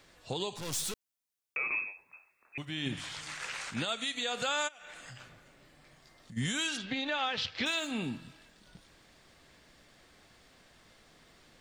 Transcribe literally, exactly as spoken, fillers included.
Holocaust'u bu bir. Namibya'da yüz bini aşkın